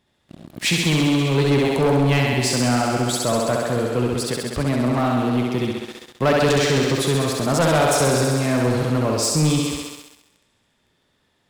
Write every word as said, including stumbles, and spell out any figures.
Všichni mý lidi okolo mě, když jsem já vyrůstal, tak byli prostě úplně normální lidi, kteří v létě řešili to, co jim roste na zahrádce, zimě, vyhrnovali sníh.